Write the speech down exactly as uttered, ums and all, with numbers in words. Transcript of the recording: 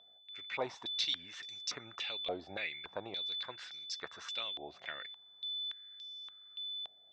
Replace the T's in Tim Talbot's name with any other consonant to get a Star Wars character.